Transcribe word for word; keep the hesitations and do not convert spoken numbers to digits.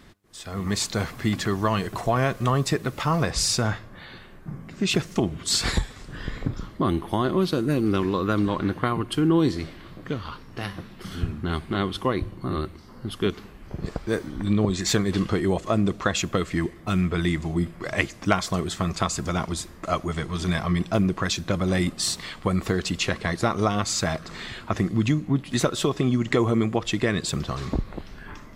So, Mister Peter Wright, a quiet night at the Palace. Uh, give us your thoughts. Wasn't quiet, was it? Them, them, lot, them lot in the crowd were too noisy. God damn. Mm. No, no, it was great, wasn't it? It was good. The, the noise, it certainly didn't put you off. Under pressure, both of you, unbelievable. We hey, last night was fantastic, but that was up with it, wasn't it? I mean, under pressure, double eights, one thirty checkouts. That last set, I think, would you? Would, is that the sort of thing you would go home and watch again at some time?